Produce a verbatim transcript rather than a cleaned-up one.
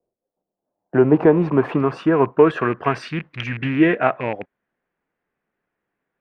Le mécanisme financier repose sur le principe du billet à ordre.